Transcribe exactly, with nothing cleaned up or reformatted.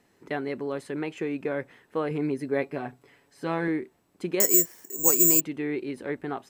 down there below, so make sure you go follow him. He's a great guy. So to get this, what you need to do is open up